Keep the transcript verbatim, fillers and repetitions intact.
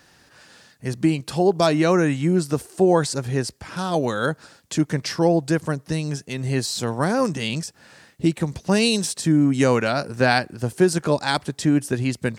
is being told by Yoda to use the force of his power to control different things in his surroundings. He complains to Yoda that the physical aptitudes that he's been